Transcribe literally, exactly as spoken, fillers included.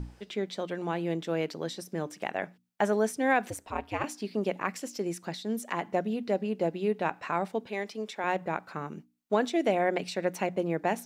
to your children while you enjoy a delicious meal together. As a listener of this podcast, you can get access to these questions at w w w dot powerful parenting tribe dot com. Once you're there, make sure to type in your best